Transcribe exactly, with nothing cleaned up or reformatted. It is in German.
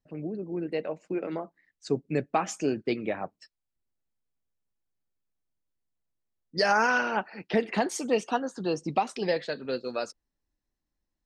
Von Wuselgrusel, der hat auch früher immer so eine Bastelding gehabt. Ja, kann, kannst du das, kannst du das? Die Bastelwerkstatt oder sowas?